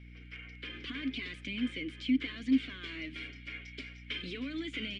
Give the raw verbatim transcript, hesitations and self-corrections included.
Podcasting since two thousand five. You're listening